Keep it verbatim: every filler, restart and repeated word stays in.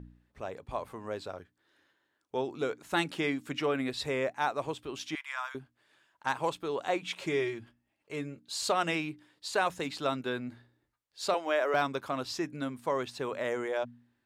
play, apart from Rezo. Well, look, thank you for joining us here at the Hospital Studio, at Hospital H Q in sunny southeast London, somewhere around the kind of Sydenham, Forest Hill area.